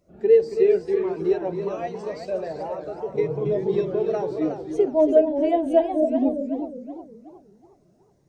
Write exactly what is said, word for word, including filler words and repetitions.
crescer de maneira mais acelerada do que a economia do Brasil. Segundo a empresa,